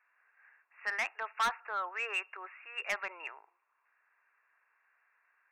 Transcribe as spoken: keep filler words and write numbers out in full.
Select the faster way to Sea Avenue.